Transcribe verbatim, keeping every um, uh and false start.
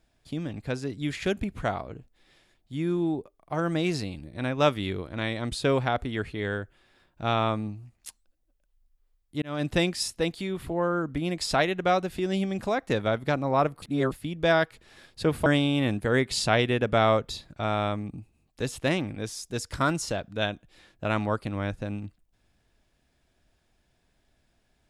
human, because you should be proud. You are amazing, and I love you, and I, I'm so happy you're here. Um, you know, and thanks, thank you for being excited about the Feeling Human Collective. I've gotten a lot of clear feedback so far, and very excited about um, this thing, this this concept that that I'm working with, and